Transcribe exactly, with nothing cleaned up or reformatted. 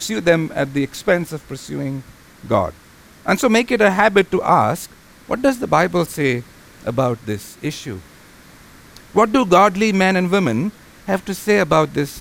pursue them at the expense of pursuing God. And so make it a habit to ask, what does the Bible say about this issue? What do godly men and women have to say about this